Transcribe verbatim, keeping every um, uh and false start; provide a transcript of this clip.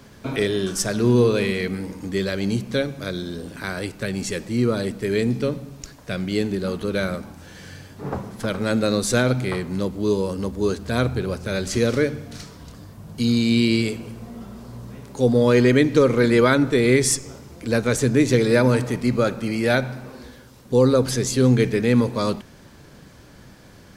El saludo de, de la ministra al, a esta iniciativa, a este evento, también de la doctora Fernanda Nosar, que no pudo, no pudo estar, pero va a estar al cierre. Y como elemento relevante es la trascendencia que le damos a este tipo de actividad por la obsesión que tenemos cuando